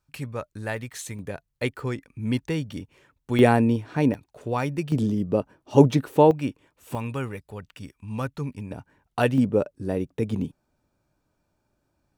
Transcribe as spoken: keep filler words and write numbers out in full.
ꯈꯤꯕ ꯂꯥꯏꯔꯤꯛꯁꯤꯡꯗ ꯑꯩꯈꯣꯏ ꯃꯤꯇꯩꯒꯤ ꯄꯨꯌꯥꯅꯤ ꯍꯥꯏꯅ ꯈ꯭ꯋꯥꯏꯗꯒꯤ ꯂꯤꯕ ꯍꯧꯖꯤꯛꯐꯥꯎꯒꯤ ꯐꯪꯕ ꯔꯦꯀꯣꯔꯗꯀꯤ ꯃꯇꯨꯡ ꯏꯟꯅ ꯑꯔꯤꯕ ꯂꯥꯏꯔꯤꯛꯇꯒꯤꯅꯤ꯫